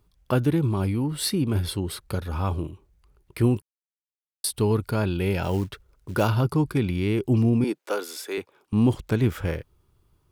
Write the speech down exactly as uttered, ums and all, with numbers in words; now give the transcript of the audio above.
कदरे मायूसी महसूस कर रहा हूँ क्योंकि स्टोर का लेआउट ग्राहकों के लिए उमूमी तर्ज से मुख्तलिफ है।